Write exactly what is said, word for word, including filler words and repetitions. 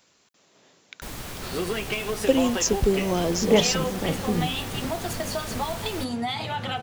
Zuzu, em quem você vota e por quê? Príncipe Rosa. Eu, pessoalmente, muitas pessoas votam em mim, né? Eu agradeço.